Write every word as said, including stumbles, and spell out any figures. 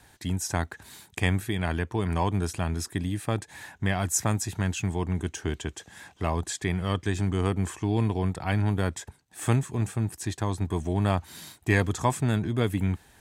Dienstag Kämpfe in Aleppo im Norden des Landes geliefert. Mehr als zwanzig Menschen wurden getötet. Laut den örtlichen Behörden flohen rund hundertfünfundfünfzigtausend Bewohner der betroffenen überwiegend